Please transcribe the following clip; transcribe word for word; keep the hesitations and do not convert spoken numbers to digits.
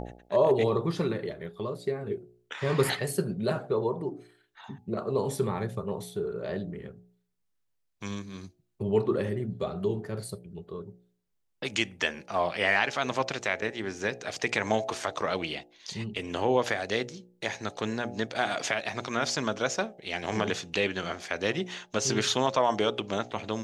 اه ما وراكوش الا يعني خلاص يعني. فاهم؟ بس تحس ان لا بتبقى برضه لا نقص معرفه، نقص علم يعني. م- وبرضه الاهالي بيبقى عندهم كارثه في المنطقه دي. جدا. اه يعني عارف، انا فتره اعدادي بالذات افتكر موقف فاكره قوي يعني. مم. ان هو في اعدادي احنا كنا بنبقى في... احنا كنا نفس المدرسه يعني، هم اللي مم. في ابتدائي بنبقى في اعدادي، بس مم. بيفصلونا طبعا، بيودوا البنات لوحدهم